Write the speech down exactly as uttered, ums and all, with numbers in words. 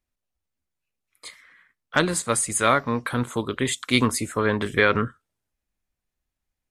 Alles, was Sie sagen, kann vor Gericht gegen Sie verwendet werden.